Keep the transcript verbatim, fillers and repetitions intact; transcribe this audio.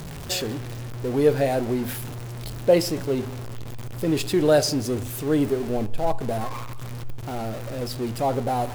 that we have had. We've basically finished two lessons of three that we want to talk about uh, as we talk about